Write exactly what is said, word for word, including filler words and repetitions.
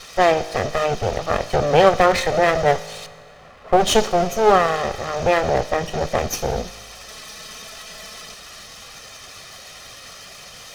再长大一点的话，就没有当时那样的同吃同住啊，然后那样的单纯的感情。